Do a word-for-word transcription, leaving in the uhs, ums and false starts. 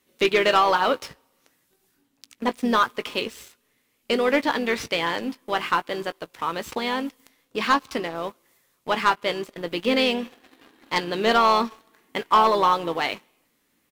figured it all out. That's not the case. In order to understand what happens at the Promised Land, you have to know what happens in the beginning and in the middle and all along the way.